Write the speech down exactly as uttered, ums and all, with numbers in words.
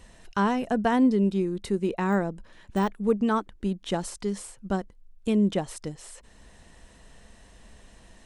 I abandoned you to the Arab, that would not be justice, but injustice.